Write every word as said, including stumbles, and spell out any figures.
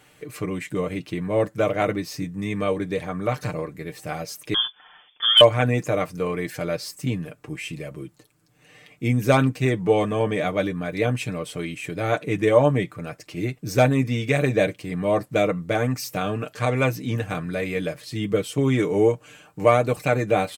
فروشگاه کیمارت در غرب سیدنی مورد حمله قرار گرفته است که آهن طرفدار فلسطین پوشیده بود. این زن که با نام اول مریم شناسایی شده ادعا می کند که زن دیگر در کیمارت در بانکستاون قبل از این حمله لفظی به سوی او و دختر دست